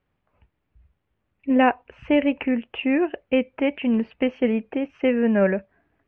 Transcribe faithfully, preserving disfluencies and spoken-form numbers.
La sériculture était une spécialité cévenole.